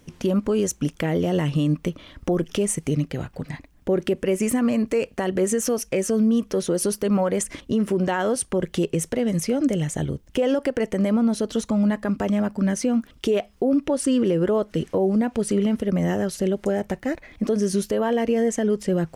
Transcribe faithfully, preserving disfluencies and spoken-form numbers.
tiempo y explicarle a la gente por qué se tiene que vacunar. Porque precisamente tal vez esos, esos mitos o esos temores infundados, porque es prevención de la salud. ¿Qué es lo que pretendemos nosotros con una campaña de vacunación? Que un posible brote o una posible enfermedad a usted lo pueda atacar. Entonces usted va al área de salud, se vacuna